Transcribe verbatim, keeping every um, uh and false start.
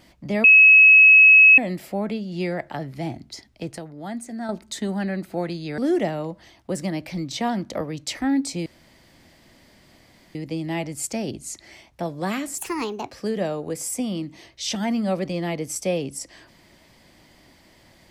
Their one hundred forty year event. It's a once in a two hundred forty year. Pluto was going to conjunct or return to the United States. The last time that Pluto was seen shining over the United States